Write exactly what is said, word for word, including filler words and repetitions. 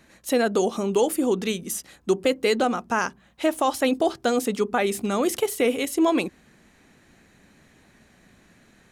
Senador Randolfo Rodrigues, do P T do Amapá, reforça a importância de o país não esquecer esse momento.